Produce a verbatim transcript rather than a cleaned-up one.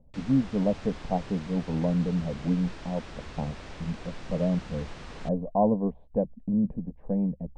The huge electric package over London had winged out the fact in Esperanto as Oliver stepped into the train at